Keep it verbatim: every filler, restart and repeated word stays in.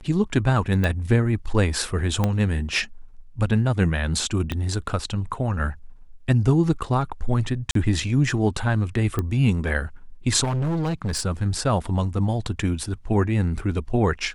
He looked about in that very place for his own image, but another man stood in his accustomed corner, and though the clock pointed to his usual time of day for being there, he saw no likeness of himself among the multitudes that poured in through the porch.